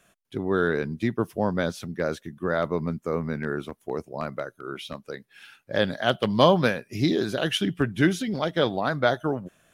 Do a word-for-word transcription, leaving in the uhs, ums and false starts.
to where in deeper formats, some guys could grab him and throw him in there as a fourth linebacker or something. And at the moment, he is actually producing like a linebacker